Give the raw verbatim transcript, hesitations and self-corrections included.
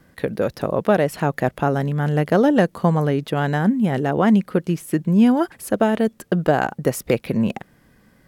کردوتەوە. بەڕێز هاوکارپاڵەنیمان لەگەڵە لە کۆمەڵی جوانان یا لاوانی کوردی سیدنیەوە سەبارەت بە دەستپێکردنیە.